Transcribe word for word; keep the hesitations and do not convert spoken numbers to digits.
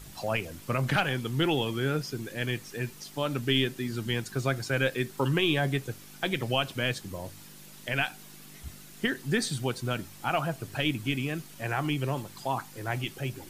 plan, but I'm kind of in the middle of this, and, and it's it's fun to be at these events because, like I said, it, for me, I get to I get to watch basketball, and I here this is what's nutty. I don't have to pay to get in, and I'm even on the clock, and I get paid to